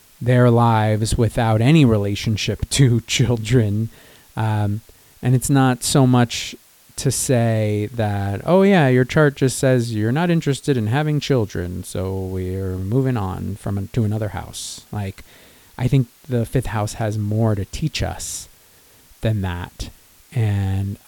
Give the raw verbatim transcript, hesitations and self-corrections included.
their lives without any relationship to children. Um, and it's not so much to say that, oh yeah, your chart just says you're not interested in having children, so we're moving on from a, to another house. Like, I think the fifth house has more to teach us than that. And